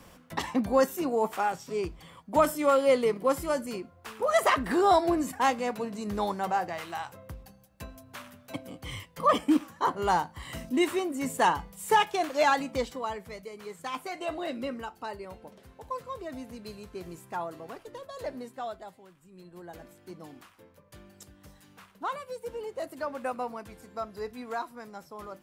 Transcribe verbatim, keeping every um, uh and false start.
Gosi wo fâché. Gosi yo relem. Gosi yo dit, pourquoi ça grand moun ça gen pour dire non nan bagay la? Là, li fin dit ça. Ça qu'en réalité choix le fait dernier ça, c'est de moi même la parler encore. On compte combien visibilité Miss Carol bon, qui t'a belle Miss Carol t'a fait dix mille dollars la petite non. Voilà visibilité c'est comme dans moi petite bam et puis Raf même dans son lot